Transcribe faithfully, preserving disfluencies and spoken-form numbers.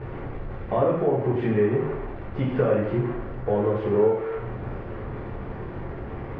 Ara form profilleri, tik tariki, ondan sonra o